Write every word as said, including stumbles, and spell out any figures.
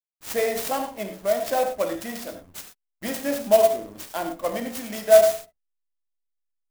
say some influential politicians, business moguls, and community leaders